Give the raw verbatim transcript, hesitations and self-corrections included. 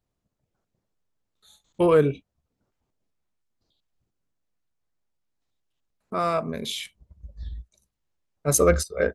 او ال. اه ماشي. هسألك سؤال.